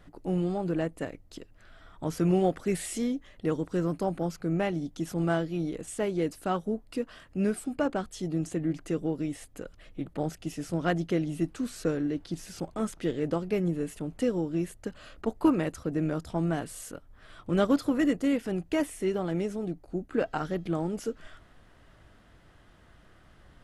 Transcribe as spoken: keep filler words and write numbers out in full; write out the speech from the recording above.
au moment de l'attaque. En ce moment précis, les représentants pensent que Malik et son mari Sayed Farouk ne font pas partie d'une cellule terroriste. Ils pensent qu'ils se sont radicalisés tout seuls et qu'ils se sont inspirés d'organisations terroristes pour commettre des meurtres en masse. On a retrouvé des téléphones cassés dans la maison du couple à Redlands.